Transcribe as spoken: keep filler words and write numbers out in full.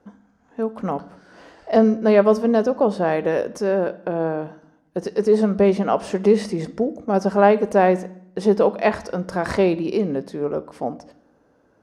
Heel knap. En nou ja, wat we net ook al zeiden, het, uh, het, het is een beetje een absurdistisch boek, maar tegelijkertijd zit er ook echt een tragedie in natuurlijk. Want